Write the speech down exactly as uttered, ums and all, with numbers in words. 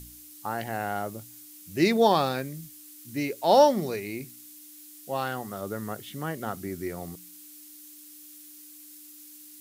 I have the one, the only. Well, I don't know. There might she might not be the only.